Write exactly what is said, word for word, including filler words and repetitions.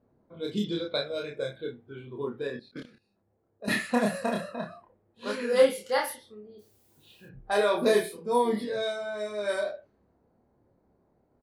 Le guide de le panoir est un club de jeux de rôle belge. Elle, c'est classe, soixante-dix. Alors, bref, donc... Euh...